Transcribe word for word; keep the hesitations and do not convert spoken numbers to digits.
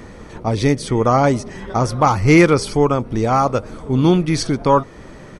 agentes rurais, as barreiras foram ampliadas, o número de escritórios